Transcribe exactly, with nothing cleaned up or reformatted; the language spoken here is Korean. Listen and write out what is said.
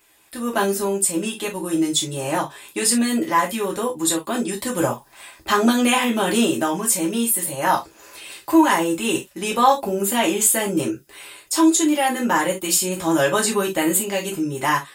유튜브 방송 재미있게 보고 있는 중이에요. 요즘은 라디오도 무조건 유튜브로. 박막내 할머니 너무 재미있으세요. 콩 아이디 리버 공사일사님. 청춘이라는 말의 뜻이 더 넓어지고 있다는 생각이 듭니다.